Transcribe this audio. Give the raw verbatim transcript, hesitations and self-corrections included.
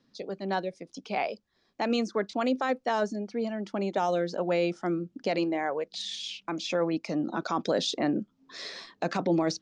with another fifty K. That means we're twenty-five thousand three hundred twenty dollars away from getting there, which I'm sure we can accomplish in a couple more